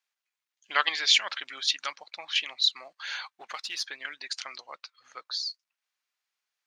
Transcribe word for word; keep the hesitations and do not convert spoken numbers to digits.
L'organisation attribue aussi d'importants financements au parti espagnol d'extrême droite Vox.